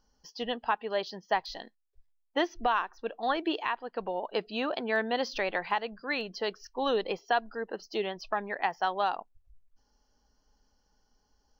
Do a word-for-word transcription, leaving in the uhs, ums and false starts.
Student population section. This box would only be applicable if you and your administrator had agreed to exclude a subgroup of students from your S L O.